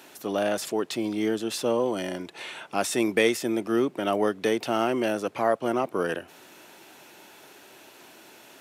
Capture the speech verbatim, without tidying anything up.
the last fourteen years or so, and I sing bass in the group, and I work daytime as a power plant operator.